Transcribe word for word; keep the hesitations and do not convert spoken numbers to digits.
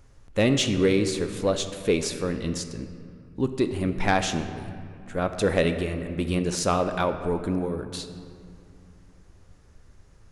Then she raised her flushed face for an instant, looked at him passionately, dropped her head again, and began to sob out broken words.